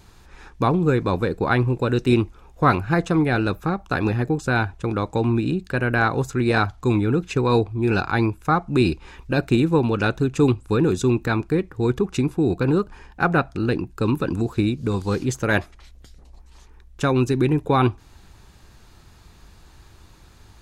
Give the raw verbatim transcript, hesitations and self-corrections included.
Báo Người Bảo vệ của Anh hôm qua đưa tin, khoảng hai trăm nhà lập pháp tại mười hai quốc gia, trong đó có Mỹ, Canada, Australia cùng nhiều nước châu Âu như là Anh, Pháp, Bỉ đã ký vào một lá thư chung với nội dung cam kết hối thúc chính phủ các nước áp đặt lệnh cấm vận vũ khí đối với Israel. Trong diễn biến liên quan,